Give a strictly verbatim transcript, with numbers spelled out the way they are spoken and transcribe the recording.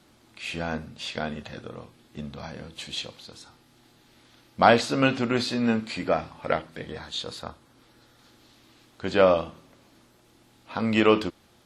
귀한 시간이 되도록 인도하여 주시옵소서. 말씀을 들을 수 있는 귀가 허락되게 하셔서 그저 한 귀로 듣고